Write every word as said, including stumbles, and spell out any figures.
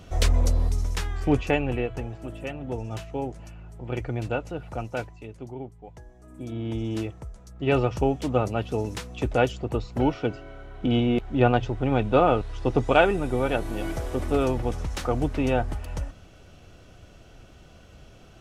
Случайно ли это, не случайно было, нашел в рекомендациях ВКонтакте эту группу. И я зашел туда, начал читать, что-то слушать. И я начал понимать, да, что-то правильно говорят мне. Что-то вот как будто я